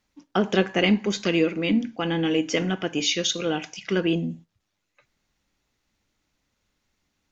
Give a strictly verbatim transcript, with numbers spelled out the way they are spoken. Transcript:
El tractarem posteriorment quan analitzem la petició sobre l'article vint.